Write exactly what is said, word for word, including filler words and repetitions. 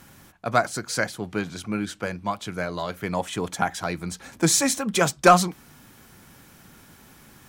about successful businessmen who spend much of their life in offshore tax havens. The system just doesn't